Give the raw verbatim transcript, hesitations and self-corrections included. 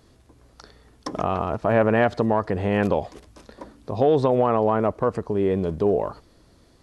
uh, if I have an aftermarket handle, the holes don't want to line up perfectly in the door.